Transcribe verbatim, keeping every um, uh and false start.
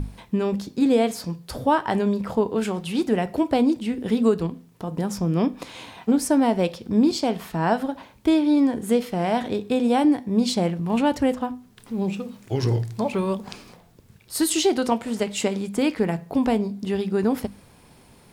Donc il et elle sont trois à nos micros aujourd'hui de la compagnie du Rigodon, porte bien son nom. Nous sommes avec Michel Favre, Perrine Zeffer et Eliane Michel. Bonjour à tous les trois. Bonjour. Bonjour. Bonjour. Ce sujet est d'autant plus d'actualité que la compagnie du Rigodon fait